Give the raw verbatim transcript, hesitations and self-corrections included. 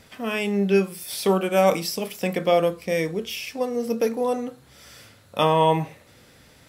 kind of sorted out. You still have to think about, okay, which one is the big one? Um,